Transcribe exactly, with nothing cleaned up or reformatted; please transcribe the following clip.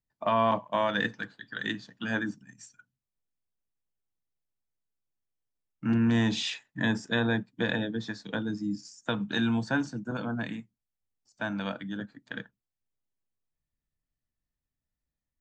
اه اه لقيت لك فكرة، ايه شكلها لذيذ. ماشي، اسألك بقى يا باشا سؤال لذيذ. طب المسلسل ده بقى انا ايه، استنى بقى اجيلك في الكلام.